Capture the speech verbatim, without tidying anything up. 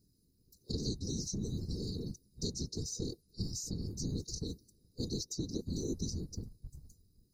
et l'église du Marais, dédicacée à saint Dimitri et de style néo-byzantin.